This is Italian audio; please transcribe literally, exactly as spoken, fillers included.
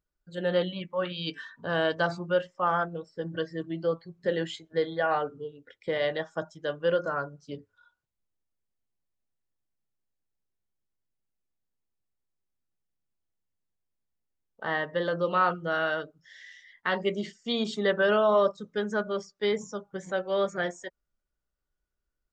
genere lì, poi eh, da super fan ho sempre seguito tutte le uscite degli album perché ne ha fatti davvero tanti. Eh, bella domanda, anche difficile, però ci ho pensato spesso a questa cosa e se